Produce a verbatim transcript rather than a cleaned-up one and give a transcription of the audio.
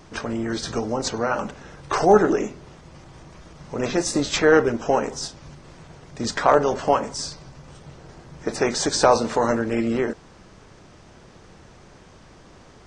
twenty years to go once around, quarterly, when it hits these cherubim points, these cardinal points, it takes six thousand four hundred eighty years.